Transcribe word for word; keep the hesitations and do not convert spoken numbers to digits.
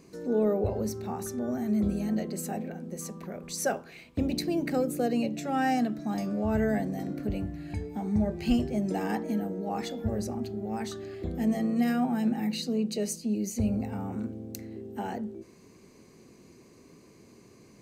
explore what was possible, and in the end I decided on this approach. So in between coats, letting it dry and applying water, and then putting um, more paint in that in a wash, a horizontal wash. And then now I'm actually just using um, uh,